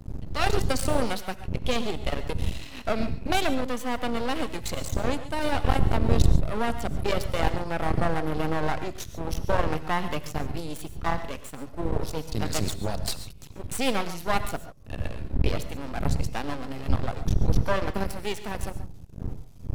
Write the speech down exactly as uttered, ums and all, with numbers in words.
toisesta suunnasta kehitelty. Meille muuten saa tänne lähetykseen soittaa ja laittaa myös WhatsApp-viestejä numeroon nolla neljä nolla yksi kuusi kolme kahdeksan viisi kahdeksan kuusi. Siinä on siis WhatsApp. Siinä oli siis WhatsApp-viestinumero, siis tämä nolla neljä nolla yksi kuusi kolme kahdeksan viisi kahdeksan